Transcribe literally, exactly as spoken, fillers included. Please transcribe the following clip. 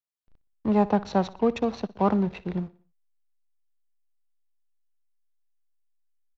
Я так соскучился. Порнофильм.